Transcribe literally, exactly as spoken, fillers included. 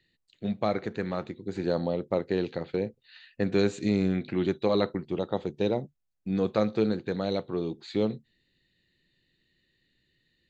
un parque temático que se llama el Parque del Café. Entonces incluye toda la cultura cafetera, no tanto en el tema de la producción,